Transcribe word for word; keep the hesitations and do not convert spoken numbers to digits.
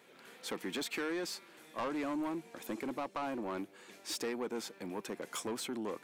So if you're just curious, already own one, or thinking about buying one, stay with us and we'll take a closer look